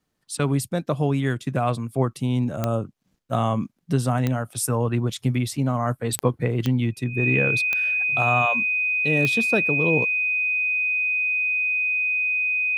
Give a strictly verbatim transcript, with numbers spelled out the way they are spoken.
So we spent the whole year of two thousand fourteen uh, um, designing our facility, which can be seen on our Facebook page and YouTube videos. Um, and it's just like a little